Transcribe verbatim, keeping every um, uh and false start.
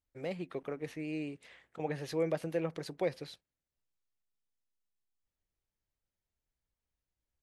México creo que sí, como que se suben bastante los presupuestos.